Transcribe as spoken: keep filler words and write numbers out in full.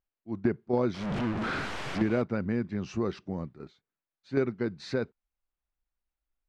o depósito diretamente em suas contas. Cerca de sete